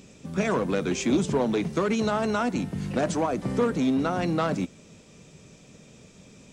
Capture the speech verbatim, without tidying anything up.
Pair of leather shoes for only thirty-nine ninety. That's right, thirty-nine ninety.